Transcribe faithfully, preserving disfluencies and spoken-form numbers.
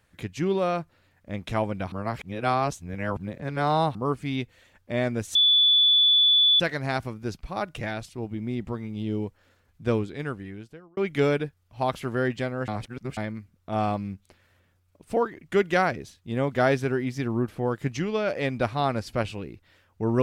Kajula and Calvin Murnachidas and then Aaron Murphy. And the second half of this podcast will be me bringing you those interviews. They're really good. Hawks were very generous at the time. Um, four good guys, you know, guys that are easy to root for. Kajula and Dahan especially were really